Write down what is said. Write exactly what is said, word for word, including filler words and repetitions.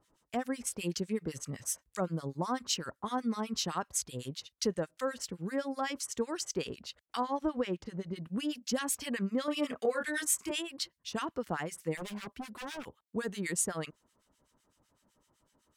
every stage of your business, from the launch your online shop stage to the first real-life store stage, all the way to the did we just hit a million orders stage. Shopify's there to help you grow. Whether you're selling